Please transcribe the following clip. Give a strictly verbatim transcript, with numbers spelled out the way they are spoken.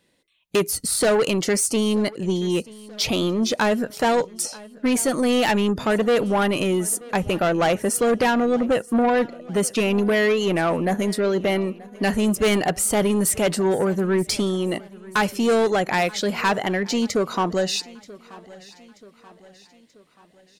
It's so interesting, the change I've felt recently. I mean, part of it, one is I think our life has slowed down a little bit more this January. You know, nothing's really been, nothing's been upsetting the schedule or the routine. I feel like I actually have energy to accomplish